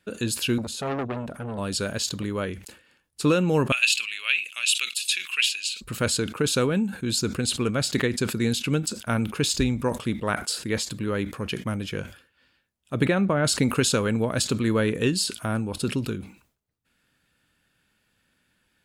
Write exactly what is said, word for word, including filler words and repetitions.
is through the Solar Wind Analyzer S W A. To learn more about S W A, I spoke to two Chris's, Professor Chris Owen, who's the Principal Investigator for the instrument, and Christine Brockley-Blatt, the S W A Project Manager. I began by asking Chris Owen what S W A is and what it'll do.